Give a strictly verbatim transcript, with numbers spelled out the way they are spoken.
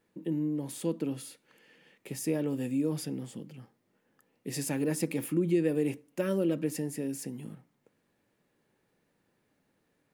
en nosotros, que sea lo de Dios en nosotros. Es esa gracia que fluye de haber estado en la presencia del Señor.